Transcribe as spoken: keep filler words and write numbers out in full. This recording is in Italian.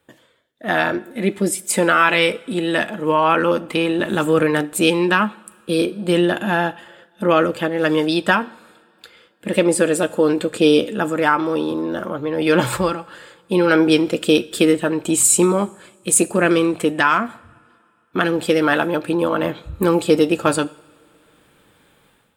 eh, riposizionare il ruolo del lavoro in azienda e del eh, ruolo che ha nella mia vita, perché mi sono resa conto che lavoriamo in, o almeno io lavoro in un ambiente che chiede tantissimo e sicuramente dà, ma non chiede mai la mia opinione, non chiede di cosa